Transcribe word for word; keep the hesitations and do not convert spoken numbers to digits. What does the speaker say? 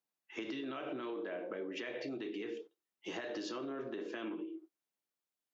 He did not know that by rejecting the gift, he had dishonored the family.